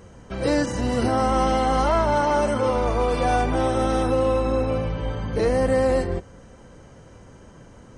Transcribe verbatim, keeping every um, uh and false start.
इज़हार हो या ना हो तेरे